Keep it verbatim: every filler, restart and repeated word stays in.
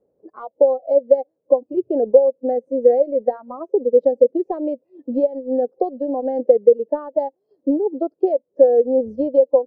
apo edhe konflikti në botë mes Izraelit dhe Hamasit, duke qenë se ky samit vjen në këto dy momente delikate, nuk do të ketë një zgjidhje